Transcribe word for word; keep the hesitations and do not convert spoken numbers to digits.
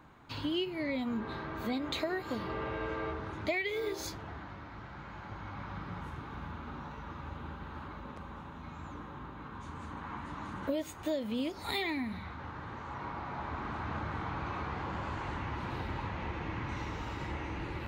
Here in Ventura. There it is. With the V-liner.